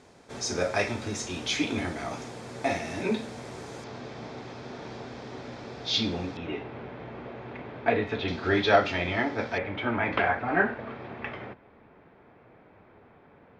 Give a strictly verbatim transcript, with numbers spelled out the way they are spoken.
so that I can place a treat in her mouth and she won't eat it. I did such a great job training her that I can turn my back on her